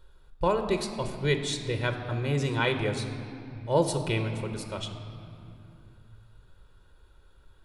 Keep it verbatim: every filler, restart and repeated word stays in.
Politics, of which they have amazing ideas, also came in for discussion.